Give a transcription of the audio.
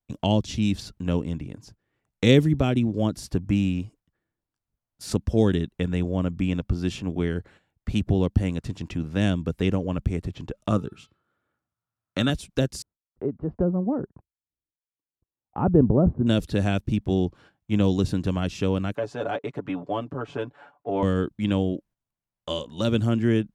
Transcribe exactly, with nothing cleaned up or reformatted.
all Chiefs, no Indians. Everybody wants to be supported, and they want to be in a position where people are paying attention to them, but they don't want to pay attention to others. And that's that's it just doesn't work. I've been blessed enough to have people, you know, listen to my show. And like I said, I, it could be one person or, you know, uh, eleven hundred